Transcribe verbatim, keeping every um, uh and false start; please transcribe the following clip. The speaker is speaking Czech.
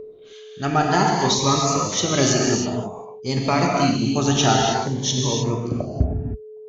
Na mandát poslance ovšem rezignoval jen pár týdnů po začátku funkčního období.